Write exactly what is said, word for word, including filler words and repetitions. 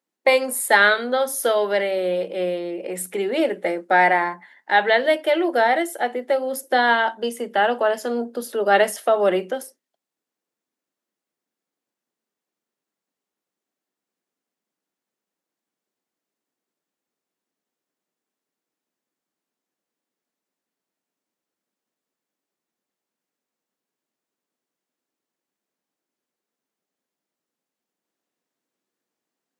pensando sobre eh, escribirte para hablar de qué lugares a ti te gusta visitar o cuáles son tus lugares favoritos.